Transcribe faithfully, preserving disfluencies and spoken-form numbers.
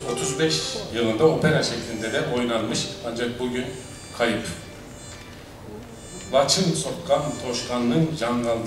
otuz beş yılında opera şeklinde de oynanmış ancak bugün kayıp. Laçın sokkan toşkanlığın cangal